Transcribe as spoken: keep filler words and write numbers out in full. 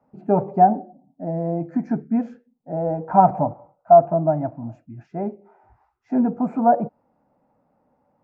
dikdörtgen e, küçük bir e, karton. Kartondan yapılmış bir şey. Şimdi pusula